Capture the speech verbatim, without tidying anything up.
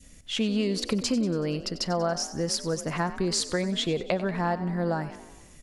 She used continually to tell us this was the happiest spring she had ever had in her life.